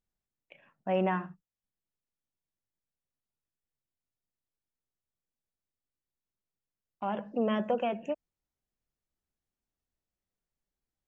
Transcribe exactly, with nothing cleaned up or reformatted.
वही ना। और मैं तो कहती हूँ,